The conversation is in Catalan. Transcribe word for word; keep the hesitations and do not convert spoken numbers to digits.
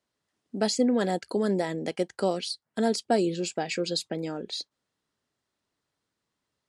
Va ser nomenat comandant d'aquest cos en els Països Baixos espanyols.